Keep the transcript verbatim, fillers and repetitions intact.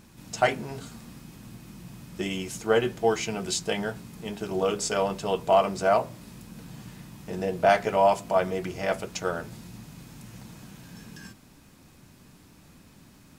tighten the threaded portion of the stinger into the load cell until it bottoms out, and then back it off by maybe half a turn.